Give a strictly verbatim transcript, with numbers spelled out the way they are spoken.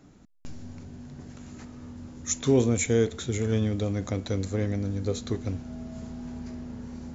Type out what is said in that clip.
что означает к сожалению данный контент временно недоступен